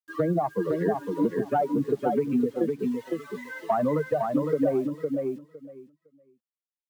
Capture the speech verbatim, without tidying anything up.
Train operator with the guidance of the rigging assistant. Final adjustments are made.